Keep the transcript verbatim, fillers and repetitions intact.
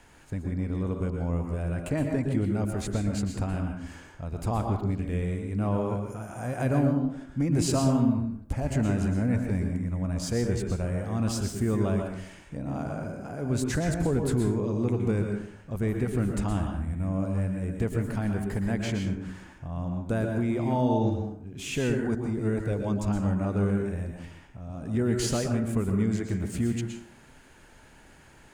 I think we need a little bit more of that. I can't thank you enough for spending some time uh, to talk with me today. You know, I, I don't mean to sound patronizing or anything, you know, when I say this, but I honestly feel like, you know, I, I was transported to a little bit of a different time, you know, and a different kind of connection um, that we all shared with the earth at one time or another, and uh, your excitement for the music in the future.